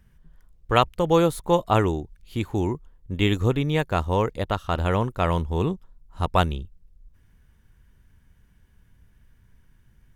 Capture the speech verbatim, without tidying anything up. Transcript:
প্ৰাপ্তবয়স্ক আৰু শিশুৰ দীৰ্ঘদিনীয়া কাহৰ এটা সাধাৰণ কাৰণ হ'ল হাঁপানী।